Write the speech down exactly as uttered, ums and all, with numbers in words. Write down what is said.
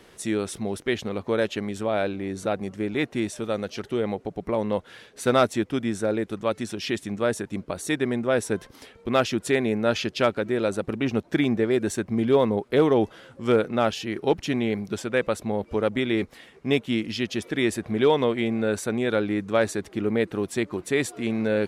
Sanacijo smo uspešno, lahko rečem, izvajali zadnji dve leti, seveda načrtujemo popoplavno sanacijo tudi za leto dva tisoč šestindvajset in pa sedemindvajset. Po naši oceni nas še čaka dela za približno triindevetdeset milijonov evrov v naši občini, do sedaj pa smo porabili nekaj že čez trideset milijonov in sanirali dvajset kilometrov odsekov cest in